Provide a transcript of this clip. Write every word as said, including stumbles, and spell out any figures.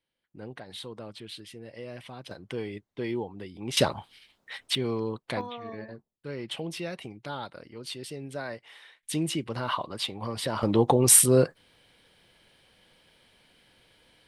能感受到就是现在 A I 发展对对于我们的影响，就感觉、哦、对冲击还挺大的，尤其现在经济不太好的情况下，很多公司